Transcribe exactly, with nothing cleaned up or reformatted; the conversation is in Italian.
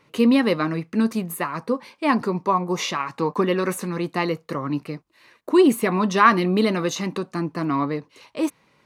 che mi avevano ipnotizzato e anche un po' angosciato con le loro sonorità elettroniche. Qui siamo già nel millenovecentottantanove e